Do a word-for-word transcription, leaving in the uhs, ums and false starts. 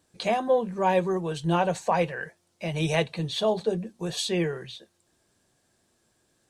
The camel driver was not a fighter, and he had consulted with Sears.